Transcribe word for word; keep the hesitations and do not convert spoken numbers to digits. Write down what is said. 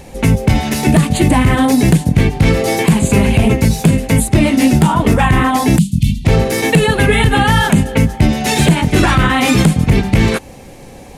got you down, has your head spinning all around. Feel the rhythm, chant the rhyme.